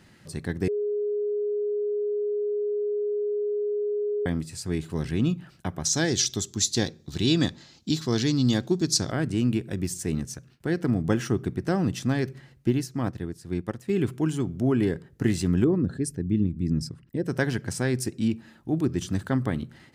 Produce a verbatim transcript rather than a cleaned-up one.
когда памяти своих вложений, опасаясь, что спустя время их вложения не окупятся, а деньги обесценятся. Поэтому большой капитал начинает пересматривать свои портфели в пользу более приземленных и стабильных бизнесов. Это также касается и убыточных компаний.